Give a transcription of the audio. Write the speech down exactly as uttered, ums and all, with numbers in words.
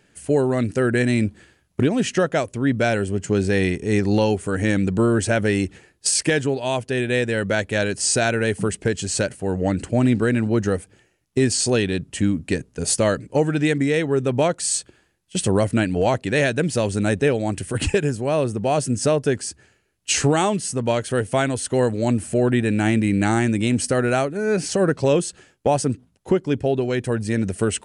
four-run third inning, but he only struck out three batters, which was a, a low for him. The Brewers have a scheduled off day today. They are back at it Saturday. First pitch is set for one twenty. Brandon Woodruff is slated to get the start. Over to the N B A, where the Bucks, just a rough night in Milwaukee. They had themselves a night they will want to forget as well, as the Boston Celtics trounced the Bucks for a final score of one forty to ninety-nine. The game started out eh, sort of close. Boston quickly pulled away towards the end of the first